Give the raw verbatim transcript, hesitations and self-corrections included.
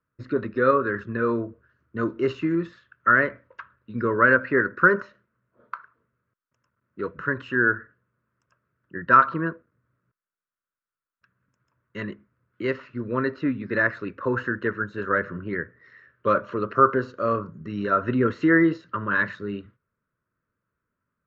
It's good to go. There's no no issues. All right. You can go right up here to print. You'll print your your document, and if you wanted to, you could actually post your differences right from here. But for the purpose of the uh, video series, I'm going to actually